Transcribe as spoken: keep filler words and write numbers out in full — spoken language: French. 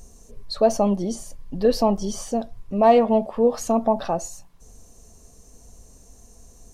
soixante-dix, deux cent dix Mahéroncourt-Saint-Pancrace